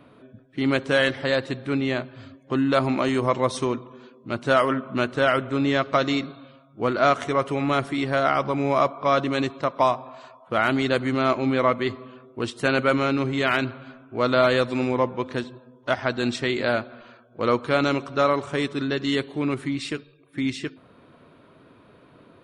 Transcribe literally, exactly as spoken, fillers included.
في متاع الحياة الدنيا. قل لهم أيها الرسول: متاع, متاع الدنيا قليل، والآخرة ما فيها أعظم وأبقى لمن اتقى فعمل بما أمر به واجتنب ما نهي عنه، ولا يظلم ربك أحدا شيئا، ولو كان مقدار الخيط الذي يكون في شق في شق